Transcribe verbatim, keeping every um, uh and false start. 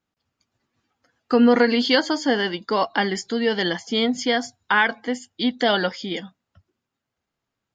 Como religioso se dedicó al estudio de las ciencias, artes y teología.